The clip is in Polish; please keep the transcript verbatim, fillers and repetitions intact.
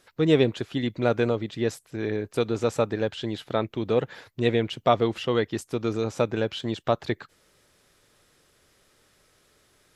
bo nie wiem, czy Filip Mladenowicz jest co do zasady lepszy niż Fran Tudor. Nie wiem, czy Paweł Wszołek jest co do zasady lepszy niż Patryk